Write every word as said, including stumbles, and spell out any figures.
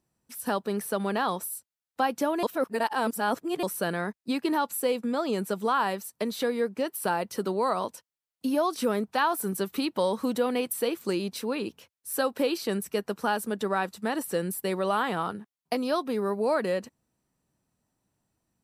helping someone else. By donating for the Center, you can help save millions of lives and show your good side to the world. You'll join thousands of people who donate safely each week, so patients get the plasma-derived medicines they rely on, and you'll be rewarded